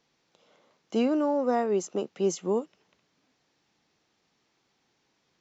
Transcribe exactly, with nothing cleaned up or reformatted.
Do YOU know Where IS Makepeace Road